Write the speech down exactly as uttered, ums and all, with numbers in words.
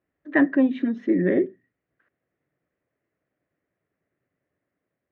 Quanto tempo que a gente não se vê?